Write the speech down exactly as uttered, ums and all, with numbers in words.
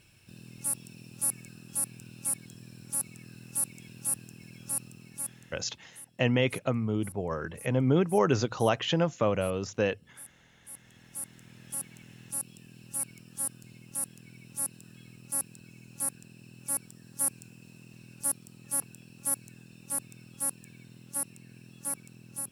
And make a mood board. And a mood board is a collection of photos that